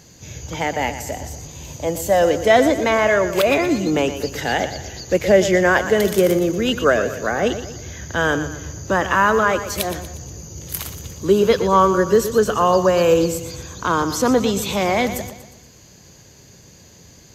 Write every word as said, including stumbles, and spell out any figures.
to have access. And so it doesn't matter where you make the cut because you're not going to get any regrowth, right? Um, but I like to leave it longer. This was always, um, some of these heads,